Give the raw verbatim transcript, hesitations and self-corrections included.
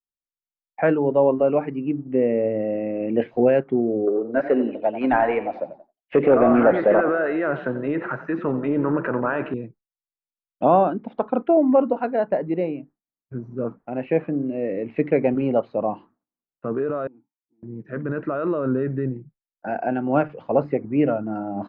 حلو ده والله، الواحد يجيب آه، لاخواته والناس الغاليين عليه مثلا. فكرة اه جميلة حاجه كده بصراحة. بقى ايه عشان ايه تحسسهم ايه ان هم كانوا معاك يعني. اه انت افتكرتهم برضو حاجة تقديرية. بالظبط. انا شايف ان آه، الفكرة جميلة بصراحة. طب ايه رايك؟ يعني تحب نطلع يلا ولا ايه الدنيا؟ آه، انا موافق خلاص يا كبيرة، انا